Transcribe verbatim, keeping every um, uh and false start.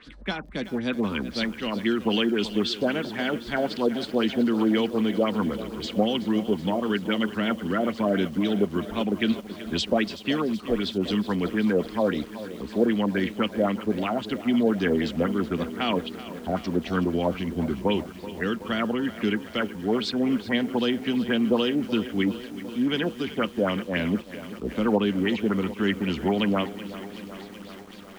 Scott, got your headlines. Thanks, John. Here's the latest. The Senate has passed legislation to reopen the government. A small group of moderate Democrats ratified a deal with Republicans despite steering criticism from within their party. The forty-one day shutdown could last a few more days. Members of the House have to return to Washington to vote. Air travelers should expect worsening cancellations and delays this week, even if the shutdown ends. The Federal Aviation Administration is rolling out